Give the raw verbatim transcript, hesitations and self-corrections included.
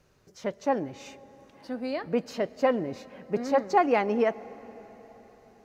بتشتشلنش. شو هي؟ بتشتشلنش. بتشتشل يعني هي